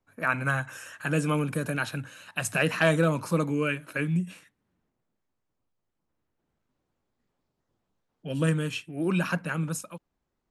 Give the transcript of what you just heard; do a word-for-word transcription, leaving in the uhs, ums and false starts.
يعني انا انا لازم اعمل كده تاني عشان استعيد حاجه كده مكسوره جوايا، فاهمني؟ والله ماشي، وقول لي حتى يا عم بس.